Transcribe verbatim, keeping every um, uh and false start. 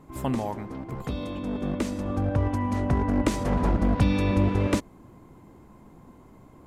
von morgen begründet.